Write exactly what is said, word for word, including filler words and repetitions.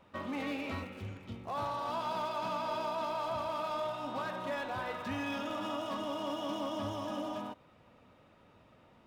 Me, oh, what can I do?